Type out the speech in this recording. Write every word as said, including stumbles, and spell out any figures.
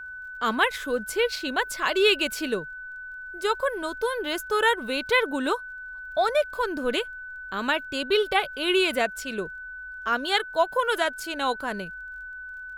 আমার সহ্যের সীমা ছাড়িয়ে গেছিল যখন নতুন রেস্তোরাঁর ওয়েটারগুলো অনেকক্ষণ ধরে আমার টেবিলটা এড়িয়ে যাচ্ছিল। আমি আর কখনো যাচ্ছি না ওখানে।